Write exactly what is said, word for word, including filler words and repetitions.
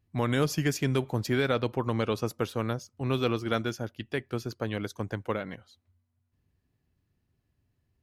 Moneo sigue siendo considerado por numerosas personas uno de los grandes arquitectos españoles contemporáneos.